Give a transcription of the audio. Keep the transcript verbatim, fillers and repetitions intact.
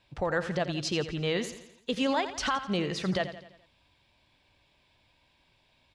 Reporter for W T O P News. If you like top news from W T O P